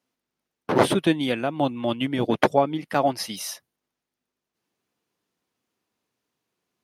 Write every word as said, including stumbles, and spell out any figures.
Pour soutenir l'amendement numéro trois mille quarante-six.